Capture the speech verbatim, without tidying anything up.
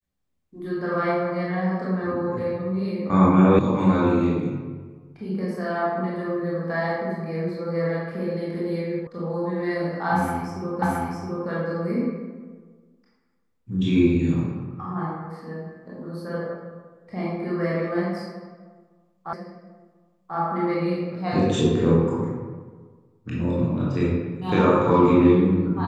जो दवाई वगैरह है तो मैं वो ले लूंगी। हाँ मैं वो सब मंगा लेंगे अभी। ठीक है सर, आपने जो मुझे बताया कुछ गेम्स वगैरह खेलने के लिए भी, तो वो भी मैं आज से ही शुरू कर शुरू कर दूंगी। जी जी हाँ। हाँ जी सर, चलो sir, thank you very much. आपने मेरी हेल्प इट्स की। Okay of course. No no nothing. मैं फिर आप आपको, कॉल कीजिएगा मुझे। हाँ